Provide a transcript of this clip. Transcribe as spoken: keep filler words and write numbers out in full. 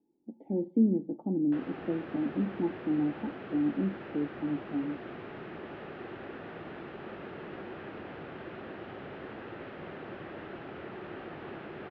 Teresina's economy is based on international manufacturing and industry of Hong Kong.